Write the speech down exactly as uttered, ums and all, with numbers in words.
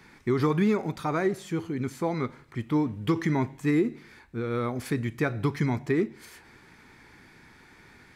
Et aujourd'hui, on travaille sur une forme plutôt documentée. Euh, on fait du théâtre documenté.